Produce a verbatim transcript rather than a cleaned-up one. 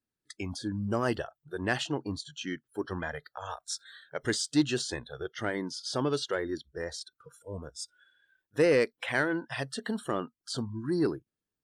into NIDA, the National Institute for Dramatic Arts, a prestigious centre that trains some of Australia's best performers. There, Karen had to confront some really